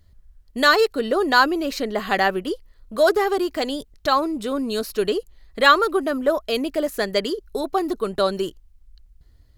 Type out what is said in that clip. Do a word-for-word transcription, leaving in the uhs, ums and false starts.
నాయకుల్లో నామినేషన్ల హడావిడి, Godavarikhani town June news today, రామగుండంలో ఎన్నికల సందడి ఊపందుకుంటోంది.